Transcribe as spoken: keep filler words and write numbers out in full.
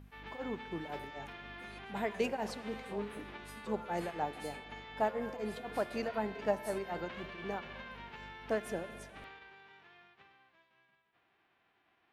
लवकर उठू लागल्या. भांडी घासून ठेवून झोपायला लागल्या, कारण त्यांच्या पतीला भांडी घासावी लागत होती ना. तसंच